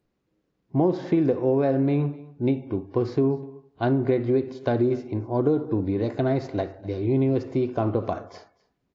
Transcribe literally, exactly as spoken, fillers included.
Most feel the overwhelming need to pursue undergraduate studies in order to be recognized like their university counterparts.